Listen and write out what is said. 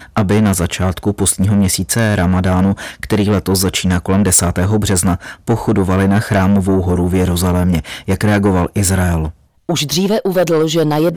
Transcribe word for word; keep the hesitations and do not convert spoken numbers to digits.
aby na začátku postního měsíce Ramadánu, který letos začíná kolem desátého března, pochodovali na Chrámovou horu v Jeruzalémě. Jak reagoval Izrael? Už dříve uvedl, že na jedné